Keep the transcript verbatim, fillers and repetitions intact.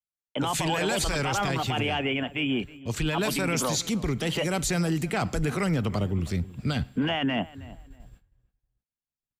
Ο Φιλελεύθερος τα έχει πάρει άδεια για να φύγει. Ο Φιλελεύθερος της Κύπρου τα έχει γράψει αναλυτικά. Πέντε χρόνια το παρακολουθεί. Ναι, ναι, ναι.